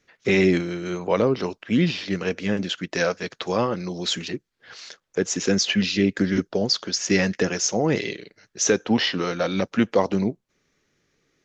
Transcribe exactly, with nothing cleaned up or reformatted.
Et euh, voilà, aujourd'hui, j'aimerais bien discuter avec toi un nouveau sujet. En fait, c'est un sujet que je pense que c'est intéressant et ça touche le- la, la plupart de nous.